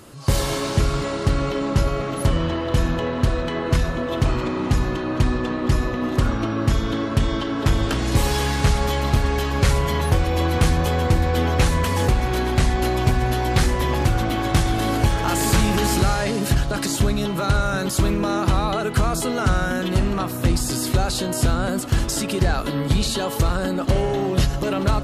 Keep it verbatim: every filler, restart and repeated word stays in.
Like a swinging vine, swing my heart across the line. In my face is flashing signs. Seek it out and ye shall find. Old, but I'm not